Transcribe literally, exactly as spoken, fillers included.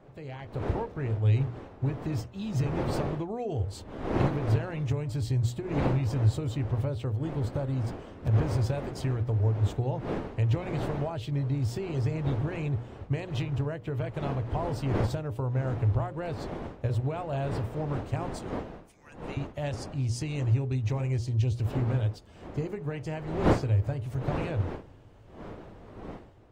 They act appropriately with this easing of some of the rules. David Zering joins us in studio. He's an associate professor of legal studies and business ethics here at the Wharton School. And joining us from Washington, D C is Andy Green, managing director of economic policy at the Center for American Progress, as well as a former counsel for the S E C, and he'll be joining us in just a few minutes. David, great to have you with us today. Thank you for coming in.